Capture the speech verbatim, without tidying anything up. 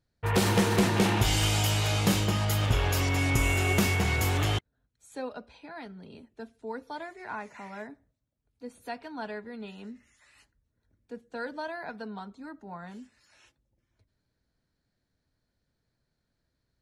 So apparently, the fourth letter of your eye color, the second letter of your name, the third letter of the month you were born,